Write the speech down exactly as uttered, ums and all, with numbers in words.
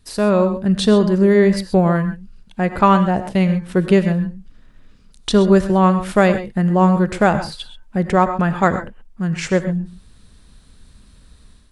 So, until delirious born, I con that thing forgiven, till with long fright and longer trust, I drop my heart unshriven.